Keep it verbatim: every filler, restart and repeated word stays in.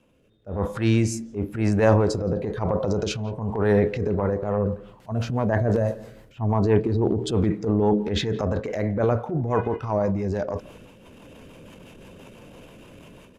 তারপর ফ্রিজ, এই ফ্রিজ দেওয়া হয়েছে তাদেরকে খাবারটা যাতে সংরক্ষণ করে খেতে পারে, কারণ অনেক সময় দেখা যায় সমাজের কিছু উচ্চবিত্ত লোক এসে তাদেরকে একবেলা খুব ভরপুর খাওয়ায় দিয়ে যায়।